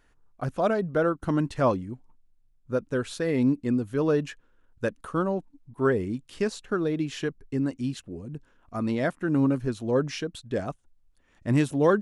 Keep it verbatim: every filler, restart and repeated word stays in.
I thought I'd better come and tell you that they're saying in the village that Colonel Grey kissed her ladyship in the Eastwood on the afternoon of his lordship's death, and his lordship